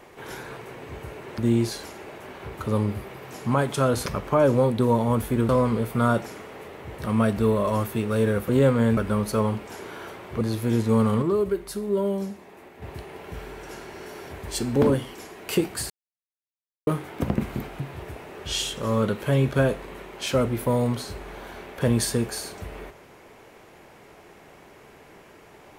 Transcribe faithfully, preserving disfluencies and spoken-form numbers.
these, because I'm might try to, I probably won't do an on feet to sell them. If not, I might do an on feet later. But yeah, man, I don't sell them. But this video's going on a little bit too long. It's your boy Kicks. Uh, the penny pack, Sharpie foams, penny six.